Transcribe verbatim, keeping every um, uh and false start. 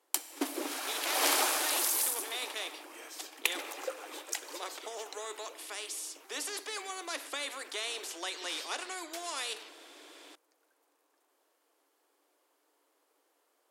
Into a pancake. Yes. Yep. My poor robot face. This has been one of my favorite games lately. I don't know why.